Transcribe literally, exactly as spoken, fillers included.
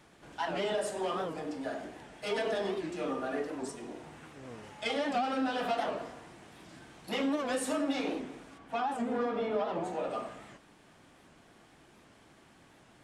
andela suwa man fentiñaji e ñantani culture on nalete muslimo e ñanta on nale fadam nim mu be sunni fa asbulo dino am sola